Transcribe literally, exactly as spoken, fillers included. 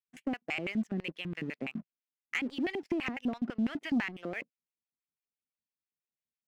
their parents when they came visiting. And even if they had long commutes in Bangalore,